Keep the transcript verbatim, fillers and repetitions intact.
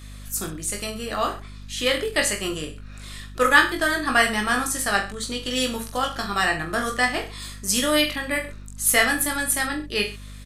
सुन भी सकेंगे और शेयर भी कर सकेंगे। प्रोग्राम के दौरान हमारे मेहमानों से सवाल पूछने के लिए मुफ्त कॉल का हमारा नंबर होता है zero eight hundred seven seven seven eight